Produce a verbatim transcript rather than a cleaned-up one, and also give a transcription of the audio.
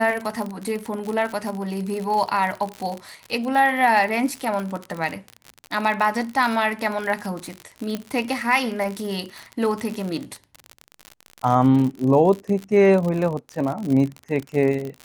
কথা যে ফোনগুলোর কথা বলি, ভিভো আর ওপ্পো, এগুলার রেঞ্জ কেমন পড়তে পারে? আমার বাজেটটা আমার কেমন রাখা উচিত? মিড থেকে হাই নাকি লো থেকে মিড? আম লো থেকে হইলে হচ্ছে না, মিড থেকে